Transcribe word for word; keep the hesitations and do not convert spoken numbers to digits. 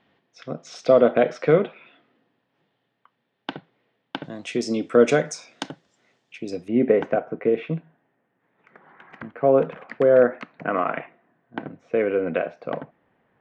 So let's start up Xcode and choose a new project. Choose a view-based application and call it Where Am I? And save it in the desktop.